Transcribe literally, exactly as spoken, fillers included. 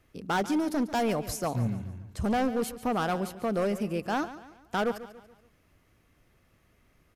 마지노선 따위 없어. 음. 전하고 싶어 말하고 싶어 너의 세계가 나로